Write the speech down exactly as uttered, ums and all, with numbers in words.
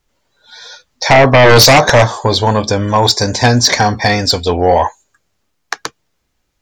Tabaruzaka was one of the most intense campaigns of the war.